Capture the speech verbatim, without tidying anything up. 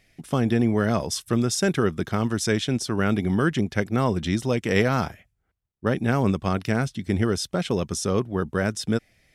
find anywhere else from the center of the conversation surrounding emerging technologies like A I. Right now on the podcast, you can hear a special episode where Brad Smith